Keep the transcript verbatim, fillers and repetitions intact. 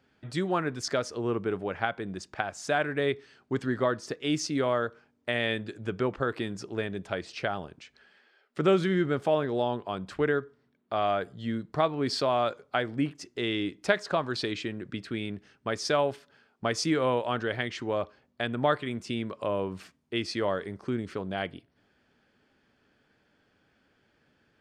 I do want to discuss a little bit of what happened this past Saturday with regards to A C R and the Bill Perkins Landon Tice Challenge. For those of you who've been following along on Twitter, uh, you probably saw I leaked a text conversation between myself, my C O O, Andre Hankshua, and the marketing team of A C R, including Phil Nagy.